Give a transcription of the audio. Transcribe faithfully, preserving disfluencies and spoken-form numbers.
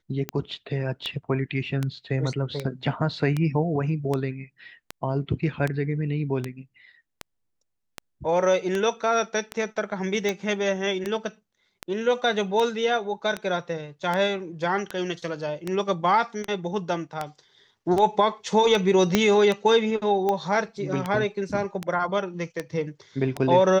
ये कुछ थे अच्छे पॉलिटिशियंस थे, कुछ मतलब थे। स, जहाँ सही हो वहीं बोलेंगे, फालतू की हर जगह में नहीं बोलेंगे। और इन लोग का तथ्य तर्क हम भी देखे हुए हैं। इन लोग का इन लोग का जो बोल दिया वो करके रहते हैं, चाहे जान क्यों न चला जाए। इन लोग का बात में बहुत दम था। वो पक्ष हो या विरोधी हो या कोई भी हो, वो हर चीज हर बिल्कुल एक इंसान को बराबर देखते थे। बिल्कुल। और